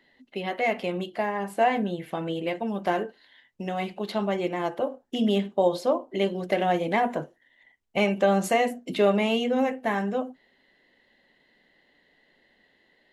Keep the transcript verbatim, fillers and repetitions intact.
Fíjate, aquí en mi casa, en mi familia como tal, no escuchan vallenato y mi esposo le gusta el vallenato. Entonces, yo me he ido adaptando